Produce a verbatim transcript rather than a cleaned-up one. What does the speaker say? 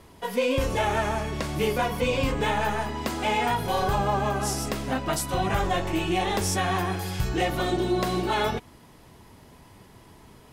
Vida, viva a vida, é a voz da pastoral da criança, levando uma